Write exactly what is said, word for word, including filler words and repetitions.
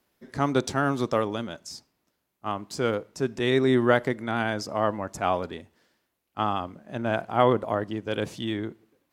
come to terms with our limits, um, to, to daily recognize our mortality. Um, and that I would argue that if you